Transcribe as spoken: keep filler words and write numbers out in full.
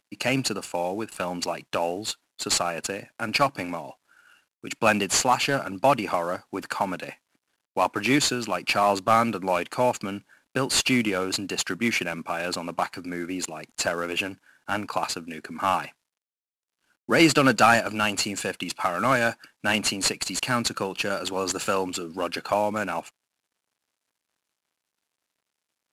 He came to the fore with films like Dolls, Society and Chopping Mall, which blended slasher and body horror with comedy, while producers like Charles Band and Lloyd Kaufman built studios and distribution empires on the back of movies like Terrorvision and Class of Nukem High. Raised on a diet of nineteen fifties paranoia, nineteen sixties counterculture, as well as the films of Roger Corman, Alfred